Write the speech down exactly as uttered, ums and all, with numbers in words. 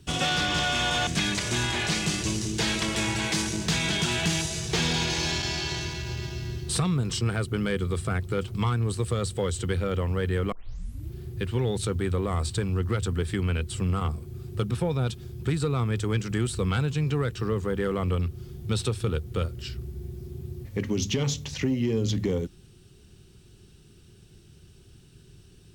Some mention has been made of the fact that mine was the first voice to be heard on Radio Live. It will also be the last in regrettably few minutes from now. But before that, please allow me to introduce the Managing Director of Radio London, Mister Philip Birch. It was just three years ago